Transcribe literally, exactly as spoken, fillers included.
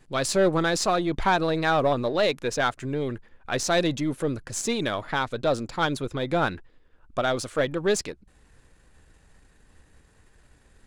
Why, sir, when I saw you paddling out on the lake this afternoon, I sighted you from the casino half a dozen times with my gun, but I was afraid to risk it.